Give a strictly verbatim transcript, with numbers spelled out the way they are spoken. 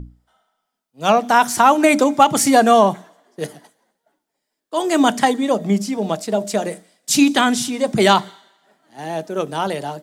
Ngal tak sao nei to papa siano. Kong e matai biro miji bo machirau chiare chi tan shi de phaya. Eh to ro na le da